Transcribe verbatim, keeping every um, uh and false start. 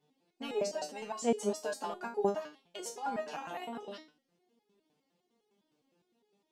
neljästoista seitsemästoista lokakuuta Espoon Metro Areenalla.